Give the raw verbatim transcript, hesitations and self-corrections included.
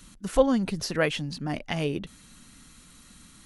The following considerations may aid.